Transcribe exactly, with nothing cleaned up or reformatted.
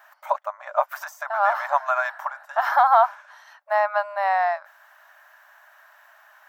prata mer. Ja, precis. Det är ja. det vi hamnar i politik. Nej, men... Eh...